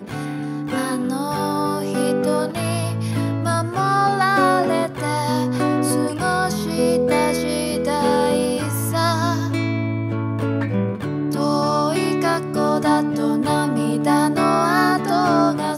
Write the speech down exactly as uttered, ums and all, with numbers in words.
あの人に守られて過ごした時代さ。遠い過去だと涙の跡が